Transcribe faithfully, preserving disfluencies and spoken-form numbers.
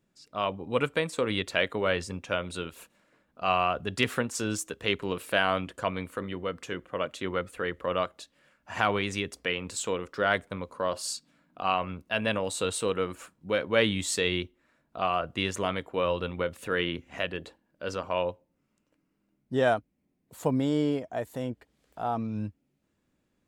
Uh, what have been sort of your takeaways in terms of uh, the differences that people have found coming from your Web two product to your Web three product, how easy it's been to sort of drag them across, um, and then also sort of where, where you see uh, the Islamic world and Web three headed as a whole? Yeah, for me, I think um,